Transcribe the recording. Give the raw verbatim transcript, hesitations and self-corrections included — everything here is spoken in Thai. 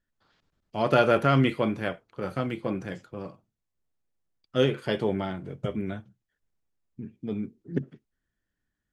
อ๋อแต่แต่ถ้ามีคนแท็กแต่ถ้ามีคนแท็กก็เอ้ยใครโทรมาเดี๋ยวแป๊บนึงนะมัน